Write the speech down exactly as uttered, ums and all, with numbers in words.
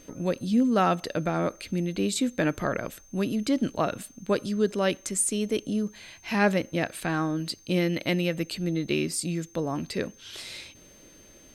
what you loved about communities you've been a part of, what you didn't love, what you would like to see that you haven't yet found in any of the communities you've belonged to.